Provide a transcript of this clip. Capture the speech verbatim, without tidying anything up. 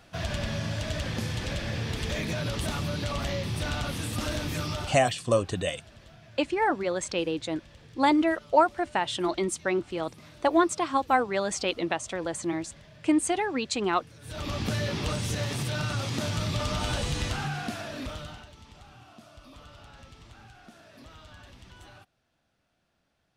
Cash flow today. If you're a real estate agent, lender, or professional in Springfield that wants to help our real estate investor listeners, consider reaching out.